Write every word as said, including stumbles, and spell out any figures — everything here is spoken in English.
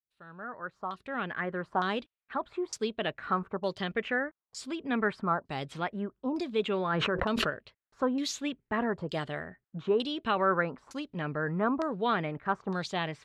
Firmer or softer on either side helps you sleep at a comfortable temperature. Sleep Number smart beds let you individualize your comfort, so you sleep better together. J D Power ranks Sleep Number number one in customer satisfaction.